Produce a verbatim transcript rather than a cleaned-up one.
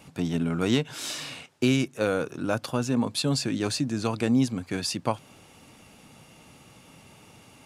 payer le loyer. Et euh, la troisième option, c'est il y a aussi des organismes que si par